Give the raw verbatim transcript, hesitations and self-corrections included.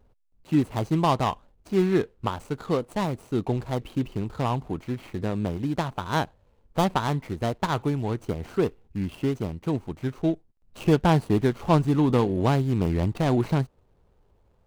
据财新报道，近日马斯克再次公开批评特朗普支持的美丽大法案，该法案旨在大规模减税与削减政府支出，却伴随着创纪录的五万亿美元债务上限。